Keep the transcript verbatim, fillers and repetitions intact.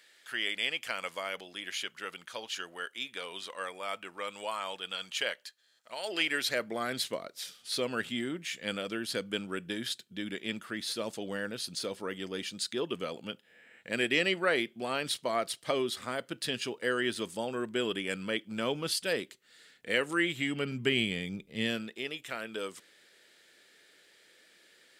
create any kind of viable leadership-driven culture where egos are allowed to run wild and unchecked. All leaders have blind spots. Some are huge, and others have been reduced due to increased self-awareness and self-regulation skill development. And at any rate, blind spots pose high-potential areas of vulnerability, and make no mistake, every human being in any kind of